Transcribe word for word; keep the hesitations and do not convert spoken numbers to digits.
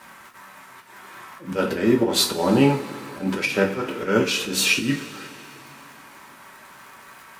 The day was dawning, and the shepherd urged his sheep